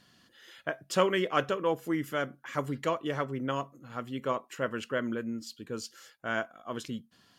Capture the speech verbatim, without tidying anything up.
Uh, Tony, I don't know if we've um, have we got you, have we not? Have you got Trevor's Gremlins? Because uh, obviously